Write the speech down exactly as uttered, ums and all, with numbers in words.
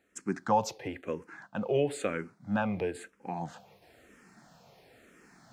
with God's people and also members of